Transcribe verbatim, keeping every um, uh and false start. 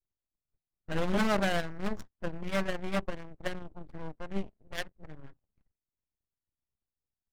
Per a una vegada més, canvia de dia per entrar en un conservatori d'art dramàtic.